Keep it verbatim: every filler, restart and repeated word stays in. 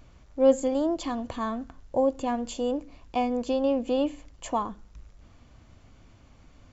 Rosaline Chan Pang O Thiam Chin and Genevieve Chua